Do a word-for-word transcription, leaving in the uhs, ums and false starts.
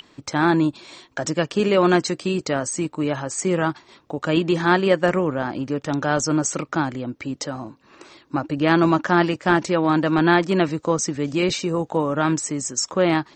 mitaani katika kile wanachokiita siku ya hasira, kukaidi hali ya dharura iliyotangazwa na serikali ya mpito. Mapigano makali kati ya waandamanaji na vikosi vya jeshi huko Ramses Square